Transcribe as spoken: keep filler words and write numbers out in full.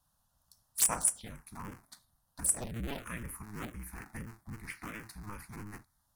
Saskia glaubt, dass er nur eine von Loki vollendeten gesteuerte Marionette